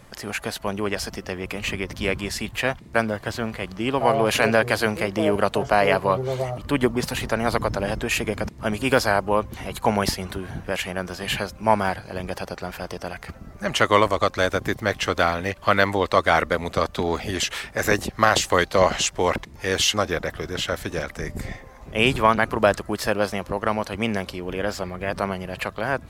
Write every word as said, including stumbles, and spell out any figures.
Központ gyógyászati tevékenységét kiegészítse. Rendelkezünk egy díjlovagló és rendelkezünk egy díjugrató pályával. Így tudjuk biztosítani azokat a lehetőségeket, amik igazából egy komoly szintű versenyrendezéshez ma már elengedhetetlen feltételek. Nem csak a lovakat lehetett itt megcsodálni, hanem volt agárbemutató is. Ez egy másfajta sport, és nagy érdeklődéssel figyelték. Így van, megpróbáltuk úgy szervezni a programot, hogy mindenki jól érezze magát, amennyire csak lehet.